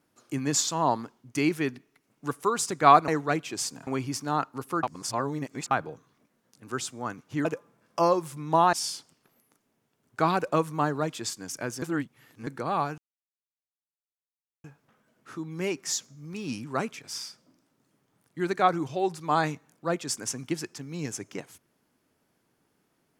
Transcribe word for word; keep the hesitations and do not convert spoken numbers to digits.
in this psalm, David refers to God in a righteousness, in a way he's not referred to in the Bible. In verse one, he God of my, God of my righteousness, as if the God who makes me righteous. You're the God who holds my righteousness and gives it to me as a gift.